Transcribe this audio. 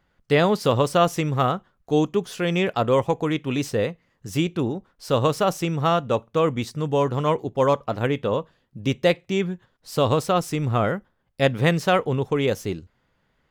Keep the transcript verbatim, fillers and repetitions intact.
তেওঁ সহসা সিম্হা কৌতুক শ্ৰেণীৰ আদৰ্শ কৰি তুলিছে, যিটো সহসা সিম্হা ড০ বিষ্ণুবৰ্ধণৰ ওপৰত আধাৰিত ডিটেকটিভ সহসা সিম্হাৰ এডভেঞ্চাৰ অনুসৰি আছিল।